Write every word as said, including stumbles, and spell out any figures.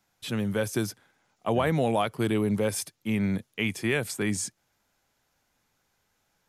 of investors are way more likely to invest in E T Fs, these